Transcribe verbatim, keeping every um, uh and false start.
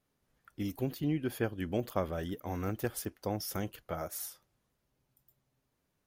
Il continue de faire du bon travail en interceptant cinq passes.